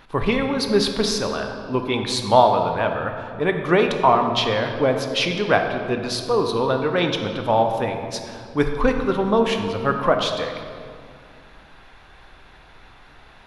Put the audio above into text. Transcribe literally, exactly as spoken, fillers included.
For here was Miss Priscilla, looking smaller than ever, in a great armchair whence she directed the disposal and arrangement of all things, with quick little motions of her crutch-stick.